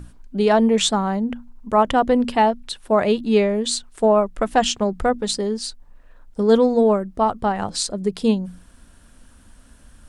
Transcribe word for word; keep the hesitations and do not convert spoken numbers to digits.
the undersigned, brought up and kept for eight years for professional purposes, the little lord bought by us of the king.